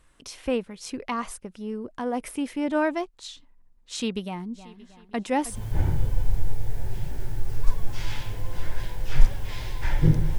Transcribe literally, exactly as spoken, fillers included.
favor to ask of you, Alexei Fyodorovich, she began, she began. addressing...